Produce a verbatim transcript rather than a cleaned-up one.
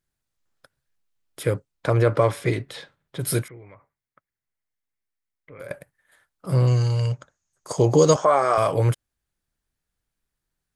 就他们叫 buffet，就自助嘛。对，嗯，火锅的话，我们